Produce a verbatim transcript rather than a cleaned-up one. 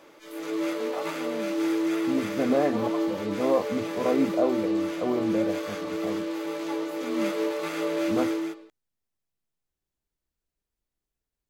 مش زمان مثلا اللي هو مش قريب قوي يعني اول امبارح مثلا حاجه خمس سنين. مثلا